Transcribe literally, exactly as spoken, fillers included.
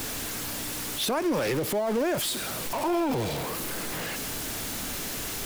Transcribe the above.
Suddenly, the fog lifts. Oh!